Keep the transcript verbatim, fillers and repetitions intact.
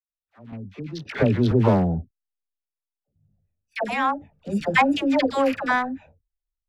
are my biggest treasures of all. 小朋友，你喜欢今天的故事吗？